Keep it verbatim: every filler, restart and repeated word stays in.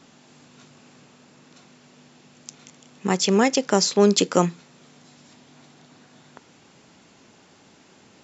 математика с лунтиком